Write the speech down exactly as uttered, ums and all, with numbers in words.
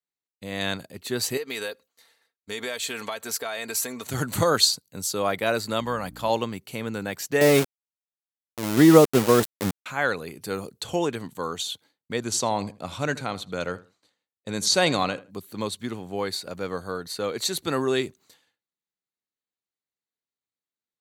And it just hit me that maybe I should invite this guy in to sing the third verse. And so I got his number and I called him. He came in the next day, rewrote the verse entirely. It's a totally different verse, made the song a hundred times better, and then sang on it with the most beautiful voice I've ever heard. So it's just been a really